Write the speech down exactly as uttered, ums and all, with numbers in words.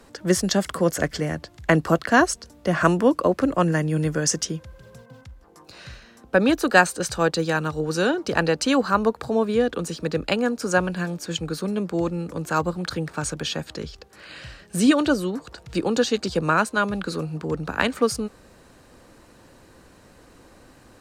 Wissenschaft kurz erklärt, ein Podcast der Hamburg Open Online University. Bei mir zu Gast ist heute Jana Rose, die an der T U Hamburg promoviert und sich mit dem engen Zusammenhang zwischen gesundem Boden und sauberem Trinkwasser beschäftigt. Sie untersucht, wie unterschiedliche Maßnahmen gesunden Boden beeinflussen